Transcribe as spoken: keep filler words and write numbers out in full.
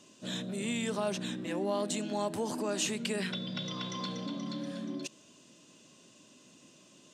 Mirage, miroir, dis-moi pourquoi je suis que